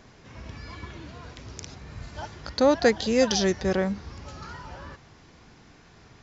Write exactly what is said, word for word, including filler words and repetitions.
кто такие джиперы